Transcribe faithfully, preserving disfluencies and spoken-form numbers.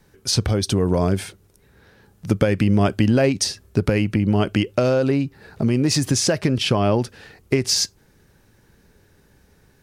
supposed to arrive. The baby might be late. The baby might be early. I mean, this is the second child. It's